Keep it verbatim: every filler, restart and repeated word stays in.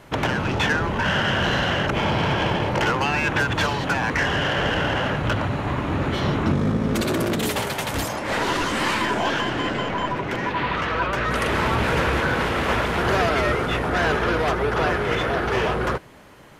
Charlie two. Goliath have told back. Gauge, man three one, reclaim station three one.